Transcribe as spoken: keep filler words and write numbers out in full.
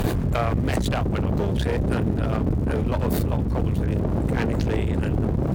uh, messed up when I bought it, and uh, there were a lot of, lot of problems with it mechanically, and